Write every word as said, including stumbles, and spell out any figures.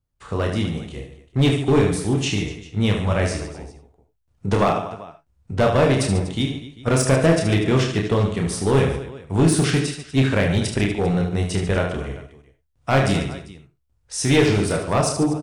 В холодильнике. Ни в коем случае не в морозилку. два. Добавить муки, раскатать в лепешки тонким слоем, высушить и хранить при комнатной температуре. один. Свежую закваску